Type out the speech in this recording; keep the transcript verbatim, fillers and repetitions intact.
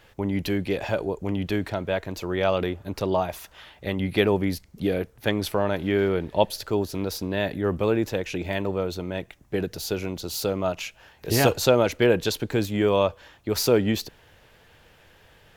when you do get hit, when you do come back into reality, into life, and you get all these, you know, things thrown at you and obstacles and this and that, your ability to actually handle those and make better decisions is so much, is yeah. so, so much better, just because you're you're so used to